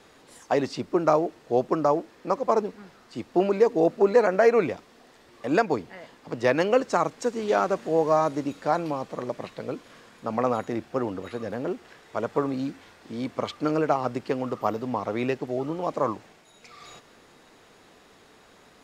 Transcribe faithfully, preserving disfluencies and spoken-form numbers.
അതിൽ ചിപ്പ് ഉണ്ടാവും, കോപ്പ് ഉണ്ടാവും എന്നൊക്കെ പറഞ്ഞു. ചിപ്പുമില്ല, കോപ്പുമില്ല, രണ്ടായിരം ഇല്ല, എല്ലാം പോയി. അപ്പോൾ ജനങ്ങൾ ചർച്ച ചെയ്യാതെ പോകാതിരിക്കാൻ മാത്രമുള്ള പ്രശ്നങ്ങൾ നമ്മുടെ നാട്ടിൽ ഇപ്പോഴും ഉണ്ട്. പക്ഷേ ജനങ്ങൾ പലപ്പോഴും ഈ ഈ പ്രശ്നങ്ങളുടെ ആധിക്യം കൊണ്ട് പലതും മറവിയിലേക്ക് പോകുന്നു എന്ന് മാത്രമേ ഉള്ളൂ.